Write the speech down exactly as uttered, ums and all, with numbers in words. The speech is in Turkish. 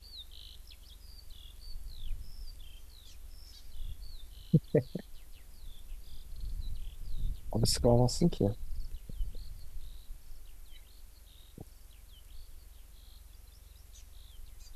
Abi sıkamazsın ki.